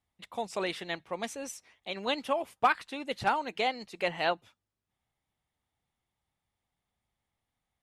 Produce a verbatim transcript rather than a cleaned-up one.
consolation and promises, and went off back to the town again to get help.